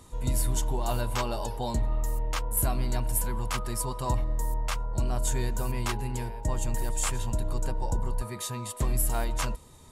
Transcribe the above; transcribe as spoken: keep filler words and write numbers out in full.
Pis w łóżku, ale wolę opon. Zamieniam te srebro, tutaj złoto. Ona czuje do mnie jedynie pociąg. Ja przyspieszam tylko te po obroty większe niż twój side.